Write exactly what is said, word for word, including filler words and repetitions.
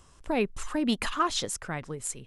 "Pray, pray be cautious," cried Lucy.